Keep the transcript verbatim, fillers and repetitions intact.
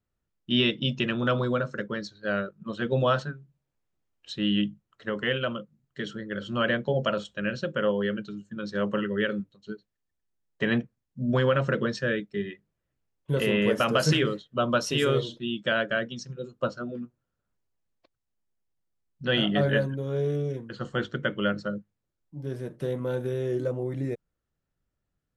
y, y tienen una muy buena frecuencia. O sea, no sé cómo hacen. Sí, creo que, la, que sus ingresos no harían como para sostenerse, pero obviamente eso es financiado por el gobierno. Entonces, tienen muy buena frecuencia de que Los eh, van impuestos. vacíos, van Sí, vacíos son. y cada, cada quince minutos pasan uno. No, a- y es- es- Hablando de, eso fue espectacular, ¿sabes? de ese tema de la movilidad.